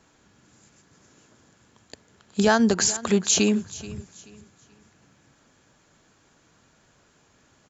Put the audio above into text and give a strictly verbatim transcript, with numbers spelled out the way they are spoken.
яндекс включи